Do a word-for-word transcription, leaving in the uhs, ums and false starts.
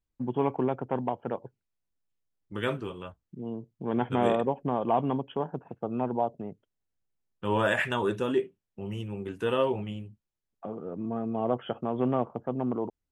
البطولة كلها كانت أربع فرق أصلا. بجد والله. مم. وإن طب إحنا إيه؟ رحنا لعبنا ماتش واحد خسرناه أربعة اتنين. هو احنا وايطاليا ومين وانجلترا ومين؟ أه، ما ما أعرفش، إحنا أظن خسرنا من الأوروغواي.